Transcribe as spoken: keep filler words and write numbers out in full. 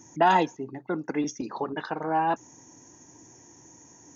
ได้สินักดนตรีสี่คนนะครับ